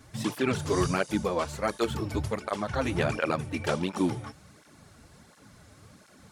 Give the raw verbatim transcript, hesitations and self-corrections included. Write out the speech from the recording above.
si virus corona di bawah seratus untuk pertama kalinya dalam tiga minggu.